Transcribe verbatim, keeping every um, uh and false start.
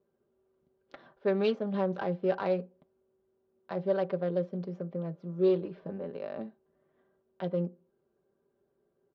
For me, sometimes I feel I I feel like if I listen to something that's really familiar, I think